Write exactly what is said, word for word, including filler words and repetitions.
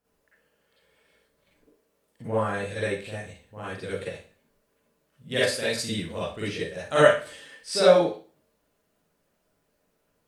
Why at eight K? Why I did okay? Yes, thanks to you. Well, I appreciate that. All right. So